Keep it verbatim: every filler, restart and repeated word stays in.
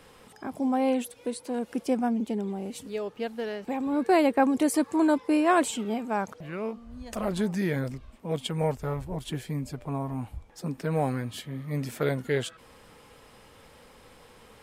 Acum mai ești, peste câteva minute nu mai ești. E o pierdere? Prea mult pe ele, că trebuie să pună pe altcineva. E o tragedie, orice moarte, orice ființe până la urmă. Suntem oameni și indiferent că ești